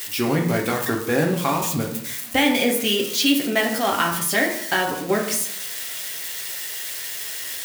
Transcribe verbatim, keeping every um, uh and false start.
joined by Doctor Ben Hoffman. Ben is the Chief Medical Officer of Works